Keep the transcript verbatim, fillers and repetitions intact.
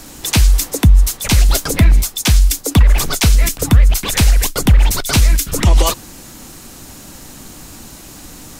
Pump up.